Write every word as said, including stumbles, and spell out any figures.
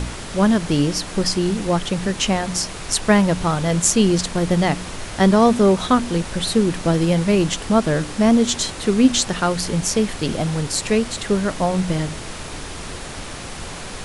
One of these, Pussy, watching her chance, sprang upon and seized by the neck, and although hotly pursued by the enraged mother, managed to reach the house in safety and went straight to her own bed.